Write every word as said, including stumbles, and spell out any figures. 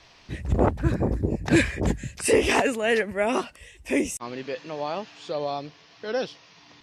See you guys later, bro. Peace. Comedy bit in a while, so um, here it is.